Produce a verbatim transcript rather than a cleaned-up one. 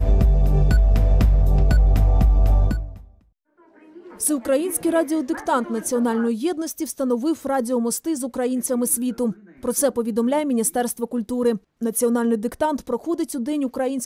Всеукраїнський радіодиктант національної єдності встановив радіомости з українцями світу. Про це повідомляє Міністерство культури. Національний диктант проходить у День української